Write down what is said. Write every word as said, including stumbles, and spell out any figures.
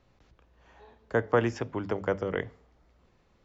как палиться пультом который